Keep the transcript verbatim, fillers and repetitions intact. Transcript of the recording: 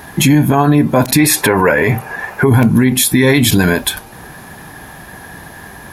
Giovanni Battista Re, who had reached the age limit.